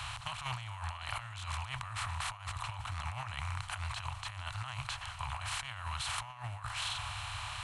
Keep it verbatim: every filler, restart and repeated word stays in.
Not only were my hours of labour from five o'clock in the morning until ten at night, but my fare was far worse.